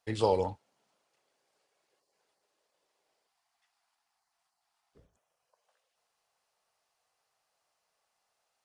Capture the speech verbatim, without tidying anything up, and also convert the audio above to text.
Il volo?